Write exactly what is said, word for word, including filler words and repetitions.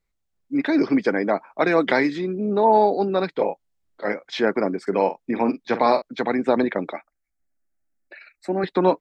二階堂ふみじゃないな。あれは外人の女の人が主役なんですけど、日本、ジャパ、ジャパニーズアメリカンか。その人の